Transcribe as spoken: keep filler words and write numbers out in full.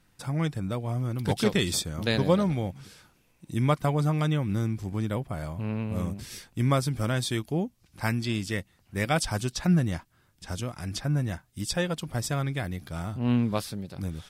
상황이 된다고 하면은 그쵸, 먹게 돼 있어요. 그쵸. 그거는 뭐 입맛하고 상관이 없는 부분이라고 봐요. 음. 어, 입맛은 변할 수 있고 단지 이제 내가 자주 찾느냐, 자주 안 찾느냐 이 차이가 좀 발생하는 게 아닐까. 음 맞습니다. 네네.